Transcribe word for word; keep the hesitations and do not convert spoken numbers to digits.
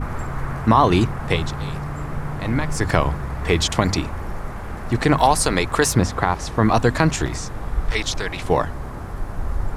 Mali, page eight, and Mexico, page twenty. You can also make Christmas crafts from other countries, page thirty-four.